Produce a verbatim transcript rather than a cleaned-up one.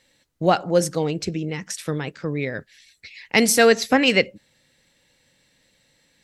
what was going to be next for my career. And so it's funny that